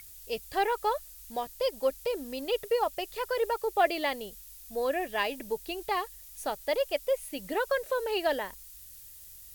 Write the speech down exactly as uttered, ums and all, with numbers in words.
ଏଥରକ ମତେ ଗୋଟେ ମିନିଟ୍ ବି ଅପେକ୍ଷା କରିବାକୁ ପଡ଼ିଲାନି । ମୋର ରାଇଡ୍ ବୁକିଂଟା ସତରେ କେତେ ଶୀଘ୍ର କନଫର୍ମ ହେଇଗଲା!